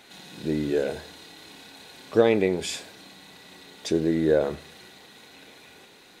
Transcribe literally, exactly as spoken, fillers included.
the uh, grindings to the uh,